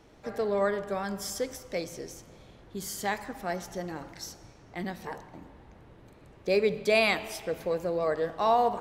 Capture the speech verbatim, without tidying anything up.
But the Lord had gone six paces. He sacrificed an ox and a fatling. David danced before the Lord, and all the